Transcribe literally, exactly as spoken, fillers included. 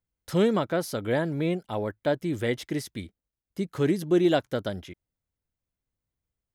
थंय म्हाका सगळ्यांत मेन आवडटा ती व्हॅज क्रिस्पी. ती खरीच बरी लागता तांची.